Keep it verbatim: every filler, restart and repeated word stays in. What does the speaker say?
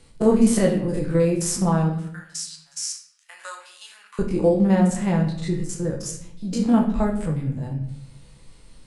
though he said it with a grave smile of earnestness, and though he even put the old man's hand to his lips, he did not part from him then.